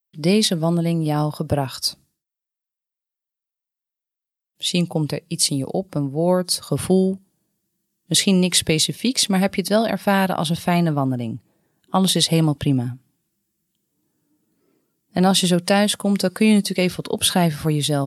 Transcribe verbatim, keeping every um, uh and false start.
deze wandeling jou gebracht? Misschien komt er iets in je op, een woord, gevoel. Misschien niks specifieks, maar heb je het wel ervaren als een fijne wandeling. Alles is helemaal prima. En als je zo thuis komt, dan kun je natuurlijk even wat opschrijven voor jezelf.